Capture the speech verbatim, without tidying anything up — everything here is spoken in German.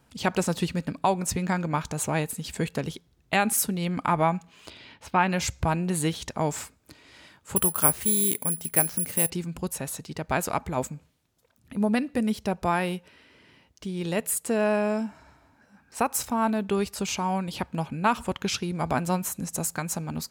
Ich habe das natürlich mit einem Augenzwinkern gemacht, das war jetzt nicht fürchterlich ernst zu nehmen, aber es war eine spannende Sicht auf Fotografie und die ganzen kreativen Prozesse, die dabei so ablaufen. Im Moment bin ich dabei, die letzte Satzfahne durchzuschauen. Ich habe noch ein Nachwort geschrieben, aber ansonsten ist das ganze Manuskript